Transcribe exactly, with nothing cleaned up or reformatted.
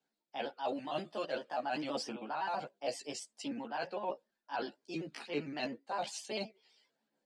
El aumento del tamaño celular es estimulado al incrementarse